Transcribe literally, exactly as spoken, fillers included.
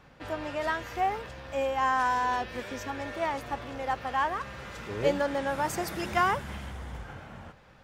Con Miguel Ángel eh, a, precisamente a esta primera parada, ¿sí? En donde nos vas a explicar